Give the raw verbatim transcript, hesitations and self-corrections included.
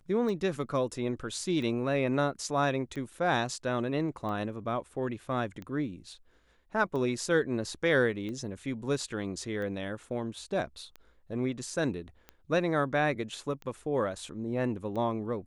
The only difficulty in proceeding lay in not sliding too fast down an incline of about forty-five degrees. Happily, certain asperities and a few blisterings here and there formed steps, and we descended, letting our baggage slip before us from the end of a long rope.